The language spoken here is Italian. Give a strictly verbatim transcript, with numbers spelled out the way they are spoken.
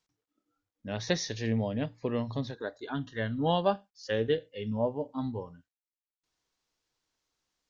Nella stessa cerimonia furono consacrati anche la nuova sede e il nuovo ambone.